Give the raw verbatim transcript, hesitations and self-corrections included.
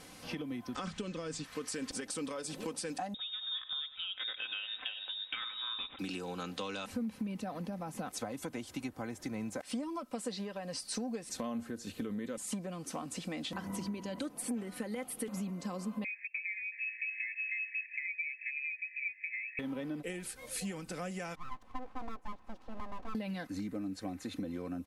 Kilometer. achtunddreißig Prozent, sechsunddreißig Prozent. Ein Millionen Dollar. Fünf Meter unter Wasser. Zwei verdächtige Palästinenser. vierhundert Passagiere eines Zuges. zweiundvierzig Kilometer. siebenundzwanzig Menschen. achtzig Meter, Dutzende Verletzte. siebentausend Menschen. Im Rennen. elf, vier und drei Jahre. Länge. siebenundzwanzig Millionen.